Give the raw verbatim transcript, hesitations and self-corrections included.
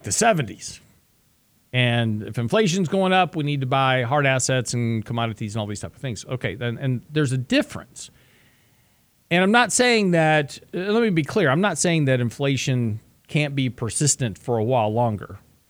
the seventies. And if inflation's going up, we need to buy hard assets and commodities and all these type of things. Okay, then and there's a difference. And I'm not saying that, let me be clear, I'm not saying that inflation can't be persistent for a while longer.